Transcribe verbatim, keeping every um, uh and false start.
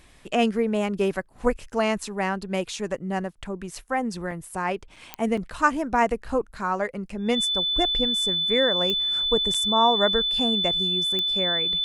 The angry man gave a quick glance around to make sure that none of Toby's friends were in sight, and then caught him by the coat collar and commenced to whip him severely with the small rubber cane that he usually carried.